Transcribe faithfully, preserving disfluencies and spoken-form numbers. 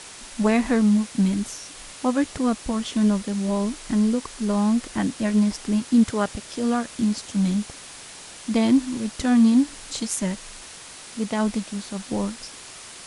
where her movements over to a portion of the wall and looked long and earnestly into a peculiar instrument. Then, returning, she said, without the use of words,